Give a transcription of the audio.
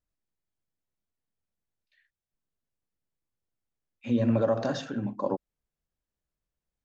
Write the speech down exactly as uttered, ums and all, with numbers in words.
هي انا ما جربتهاش في المكرونه.